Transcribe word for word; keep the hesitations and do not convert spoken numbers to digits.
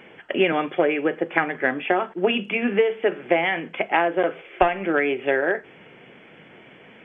you know, employee with the town of Grimshaw. We do this event as a fundraiser